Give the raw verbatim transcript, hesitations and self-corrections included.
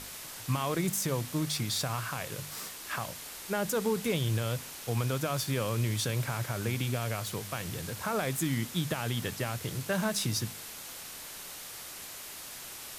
Maurizio Gucci 杀害了。好，那这部电影呢，我们都知道是由女神卡卡 Lady Gaga 所扮演的。她来自于意大利的家庭，但她其实